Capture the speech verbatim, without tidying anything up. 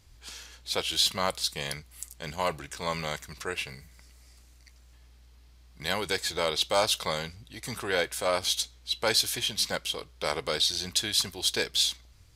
such as SmartScan and hybrid columnar compression. Now with Exadata Sparse Clone, you can create fast, space-efficient snapshot databases in two simple steps.